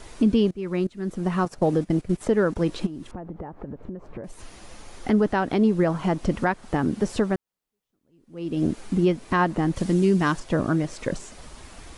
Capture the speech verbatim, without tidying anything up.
Indeed, the arrangements of the household had been considerably changed by the death of its mistress, and without any real head to direct them, the servants were patiently waiting the advent of a new master or mistress.